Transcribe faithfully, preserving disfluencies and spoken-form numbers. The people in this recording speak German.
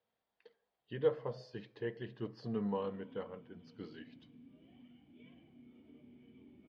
Jeder fasst sich täglich dutzende Mal mit der Hand ins Gesicht.